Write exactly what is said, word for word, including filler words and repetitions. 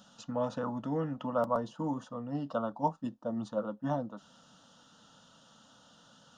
Maseuddin Tulevai suus on õigele kohvitamisele pühendatud